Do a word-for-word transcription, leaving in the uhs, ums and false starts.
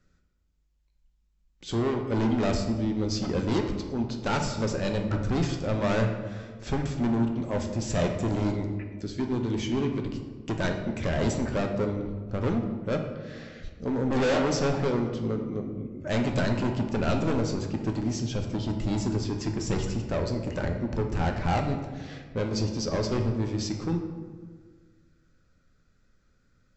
so erleben lassen, wie man sie erlebt, und das, was einen betrifft, einmal fünf Minuten auf die Seite legen. Das wird natürlich schwierig, weil die Gedanken kreisen gerade dann herum, ja, um, um eine Ursache, und man, man, ein Gedanke gibt den anderen. Also es gibt ja die wissenschaftliche These, dass wir ca. sechzigtausend Gedanken pro Tag haben. Wenn man sich das ausrechnet, wie viele Sekunden